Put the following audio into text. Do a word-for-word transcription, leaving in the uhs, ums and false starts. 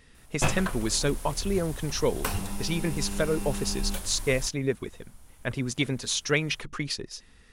His temper was so utterly uncontrolled that even his fellow officers could scarcely live with him, and he was given to strange caprices.